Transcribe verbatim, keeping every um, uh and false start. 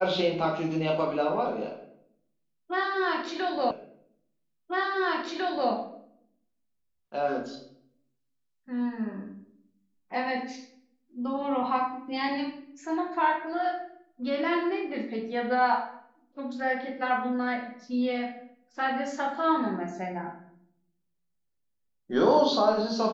Her şeyin taklidini yapabilen var ya. Ha, kilolu. Ha, kilolu. Evet. Hmm. Evet. Doğru, haklısın. Yani sana farklı gelen nedir peki? Ya da çok güzel hareketler bunlar ikiye sadece safa mı mesela? Yo, sadece